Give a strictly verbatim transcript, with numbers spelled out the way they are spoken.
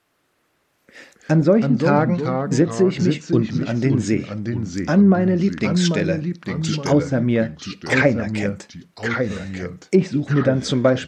An solchen Tagen setze ich mich unten an den See, an meine Lieblingsstelle, die außer mir keiner kennt. Ich suche mir dann zum Beispiel